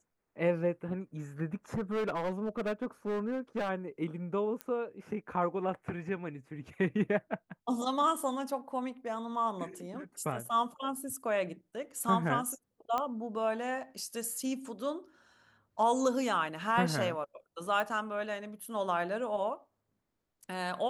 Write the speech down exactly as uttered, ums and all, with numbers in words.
Evet, hani izledikçe böyle ağzım o kadar çok sulanıyor ki, yani elimde olsa şey kargolattıracağım hani Türkiye'ye. O zaman sana çok komik bir anımı anlatayım. İşte Lütfen. San Francisco'ya gittik. Hı San hı. Francisco'da bu böyle işte seafood'un Allah'ı, yani Hı her şey hı. var orada. Zaten böyle hani bütün olayları o. Ee,